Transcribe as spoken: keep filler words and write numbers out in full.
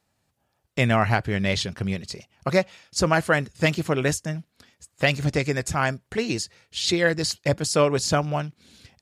in our Happier Nation community. Okay? So my friend, thank you for listening. Thank you for taking the time. Please share this episode with someone.